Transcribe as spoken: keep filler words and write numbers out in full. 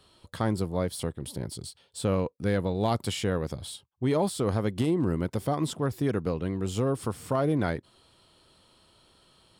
kinds of life circumstances. So they have a lot to share with us. We also have a game room at the Fountain Square Theater building reserved for Friday night.